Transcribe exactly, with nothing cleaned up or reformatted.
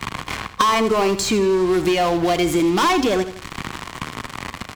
I'm going to reveal what is in my daily